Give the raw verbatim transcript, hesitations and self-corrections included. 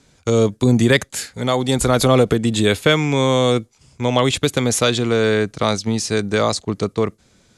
în direct, în audiență națională pe Digi F M. Mă mai uit și peste mesajele transmise de ascultători